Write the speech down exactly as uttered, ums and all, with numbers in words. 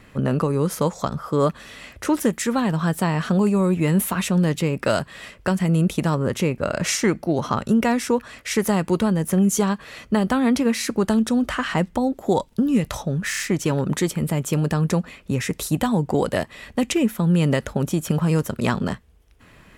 能够有所缓和。除此之外的话，在韩国幼儿园发生的这个刚才您提到的这个事故哈，应该说是在不断的增加。那当然这个事故当中它还包括虐童事件，我们之前在节目当中也是提到过的。那这方面的统计情况又怎么样呢？